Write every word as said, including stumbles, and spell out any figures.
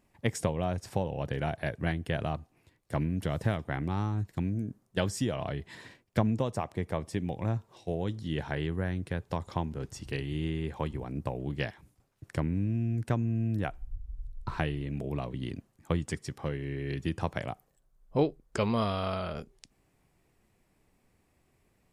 X 度啦 ，follow 我哋啦 at ranket 啦，咁仲有 Telegram 啦，咁有史以來咁多集嘅舊節目咧，可以喺 ranket dot com 度自己可以揾到嘅。咁今日係冇留言，可以直接去啲 topic 啦。好，咁啊。